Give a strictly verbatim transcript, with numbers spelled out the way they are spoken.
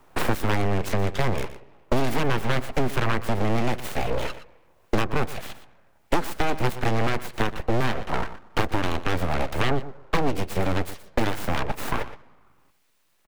Со своими учениками нельзя назвать информативными лекциями. Напротив, их стоит воспринимать как мемпо, которые позволят вам помедитировать и расслабиться.